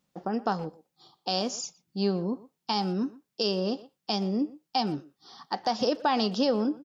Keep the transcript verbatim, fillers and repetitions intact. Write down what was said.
आपण पाहू. S U M A N M. आता हे पाणी घेऊन